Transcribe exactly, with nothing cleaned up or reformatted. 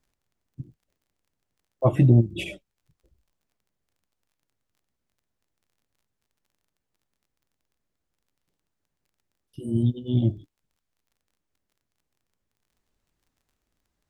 Call of Duty. Sim.